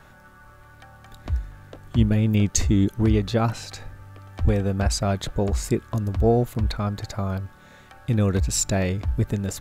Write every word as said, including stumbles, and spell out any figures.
You may need to readjust where the massage balls sit on the wall from time to time in order to stay within this